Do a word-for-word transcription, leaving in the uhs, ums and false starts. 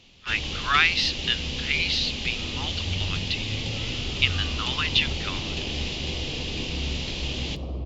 May grace and peace be multiplied to you in the knowledge of God